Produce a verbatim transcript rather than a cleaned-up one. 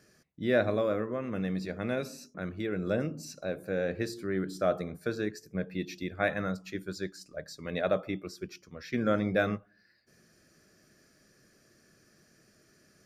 Yeah, hello everyone. My name is Johannes. I'm here in Linz. I have a history with starting in physics, did my PhD in high energy physics, like so many other people, switched to machine learning then.